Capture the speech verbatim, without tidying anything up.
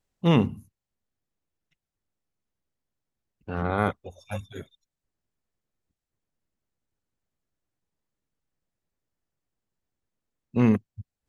อืมอ่าโอเคอืม